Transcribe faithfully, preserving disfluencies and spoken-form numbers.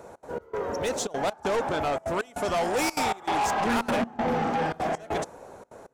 Mitchell left open, a three for the lead. He's got it.